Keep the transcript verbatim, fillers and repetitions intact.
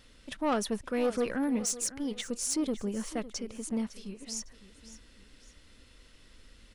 It was with gravely earnest speech which suitably affected his nephews.